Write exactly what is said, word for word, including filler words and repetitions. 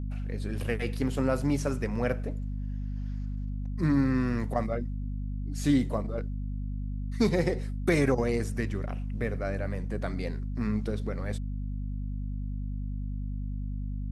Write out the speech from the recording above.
Es el requiem son las misas de muerte. Mm, cuando hay, sí, cuando hay- pero es de llorar, verdaderamente también. Mm, Entonces, bueno, eso.